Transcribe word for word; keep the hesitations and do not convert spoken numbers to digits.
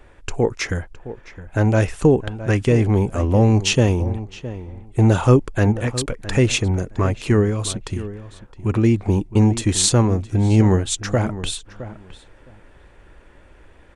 torture, and I thought they gave me a long chain, in the hope and expectation that my curiosity would lead me into some of the numerous traps.